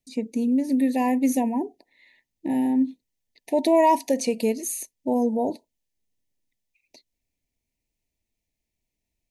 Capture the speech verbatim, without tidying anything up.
geçirdiğimiz güzel bir zaman. Ee, fotoğraf da çekeriz bol bol.